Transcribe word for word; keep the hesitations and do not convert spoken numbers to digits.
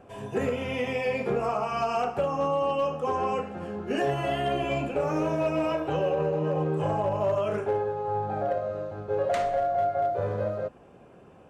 Ringratókor, ringratókor.